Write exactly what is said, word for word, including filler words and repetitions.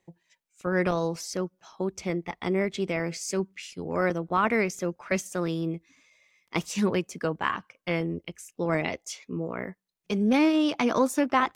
fertile, so potent. The energy there is so pure. The water is so crystalline. I can't wait to go back and explore it more. In May, I also got